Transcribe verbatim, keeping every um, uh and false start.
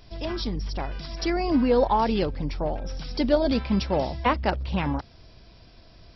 engine start, steering wheel audio controls, stability control, backup camera,